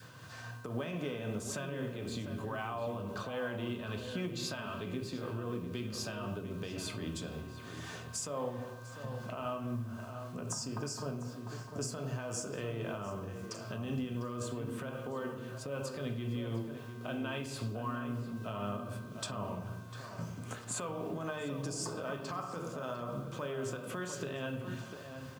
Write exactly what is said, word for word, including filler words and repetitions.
The Wenge in the center gives you growl and clarity and a huge sound. It gives you a really big sound in the bass region. So, um, let's see, this one, this one has a, um, an Indian rosewood fretboard, so that's going to give you a nice warm uh, tone. So when I, just, I talk with uh, players at first, and